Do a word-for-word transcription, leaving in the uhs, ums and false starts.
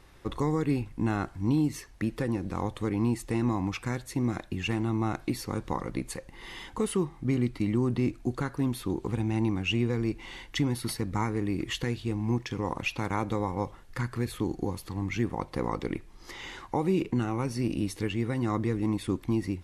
odgovori na niz pitanja, da otvori niz tema o muškarcima i ženama iz svoje porodice. Ko su bili ti ljudi, u kakvim su vremenima živeli, čime su se bavili, šta ih je mučilo, a šta radovalo, kakve su uostalom živote vodili. Ovi nalazi i istraživanja objavljeni su u knjizi